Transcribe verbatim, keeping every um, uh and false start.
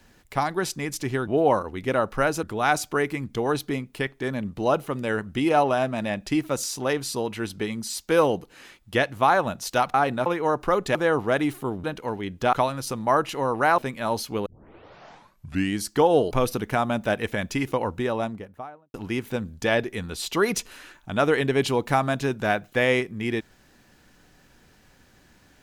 Congress needs to hear war. We get our president glass breaking, doors being kicked in, and blood from their B L M and Antifa slave soldiers being spilled. Get violent. Stop by nothing or a protest. They're ready for or we die. Calling this a march or a rally, anything else will. These goals. Posted a comment that if Antifa or B L M get violent, leave them dead in the street. Another individual commented that they needed